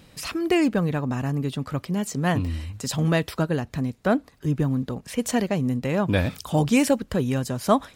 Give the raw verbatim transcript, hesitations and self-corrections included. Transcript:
삼 대 의병이라고 말하는 게 좀 그렇긴 하지만 음. 이제 정말 두각을 나타냈던 의병운동 세 차례가 있는데요. 네. 거기에서부터 이어져서